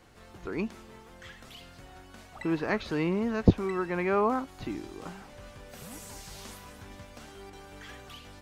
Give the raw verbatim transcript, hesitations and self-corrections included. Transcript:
three. Who's actually, that's who we're gonna go out to.